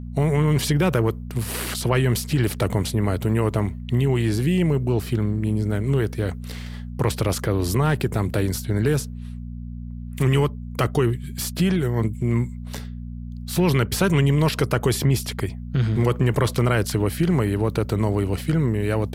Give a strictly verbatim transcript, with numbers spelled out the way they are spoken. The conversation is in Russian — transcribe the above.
Он, он всегда-то вот в своем стиле в таком снимает. У него там «Неуязвимый» был фильм, я не знаю, ну, это я просто рассказываю. «Знаки», там «Таинственный лес». У него такой стиль, он, сложно описать, но немножко такой с мистикой. Uh-huh. Вот мне просто нравятся его фильмы, и вот это новый его фильм, я вот